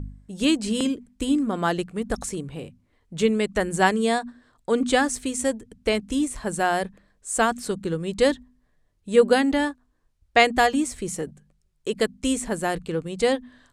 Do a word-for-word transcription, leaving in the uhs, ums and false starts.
ये झील तीन ममालिक में तक़सीम है, जिनमें तंज़ानिया उनचास फ़ीसद तैंतीस हज़ार सात सौ किलोमीटर, युगांडा पैंतालीस फ़ीसद इकतीस हज़ार किलोमीटर